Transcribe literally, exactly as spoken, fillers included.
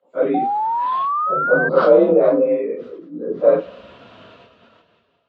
فريق. انت متخيل يعني